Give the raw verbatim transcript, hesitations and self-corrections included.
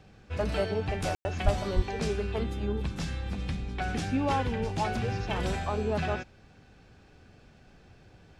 Then you can tell us by commenting. We will help you. If you are new on this channel or you have